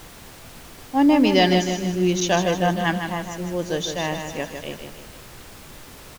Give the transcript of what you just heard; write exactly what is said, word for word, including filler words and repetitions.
ما نمی‌دانستیم روی شاهدان هم تاثیر گذاشته است یا خیر.